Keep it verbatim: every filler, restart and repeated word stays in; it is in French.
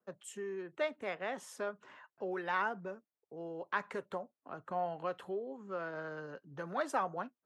Tu t'intéresses aux labs, aux hackathons, heu, qu'on retrouve, heu, de moins en moins.